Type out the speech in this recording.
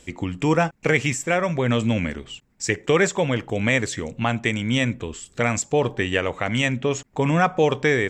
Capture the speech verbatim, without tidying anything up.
agricultura registraron buenos números. Sectores como el comercio, mantenimientos, transporte y alojamientos, con un aporte de